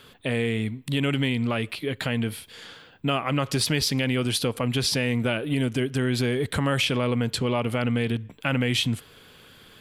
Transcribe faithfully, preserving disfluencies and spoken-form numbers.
a, you know what I mean? Like a kind of, no, I'm not dismissing any other stuff. I'm just saying that, you know, there there is a commercial element to a lot of animated animation.